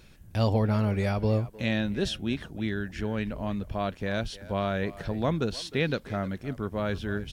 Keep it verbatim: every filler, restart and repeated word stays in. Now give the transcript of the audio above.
El Jordano Diablo. And this week we are joined on the podcast by Columbus stand-up comic improviser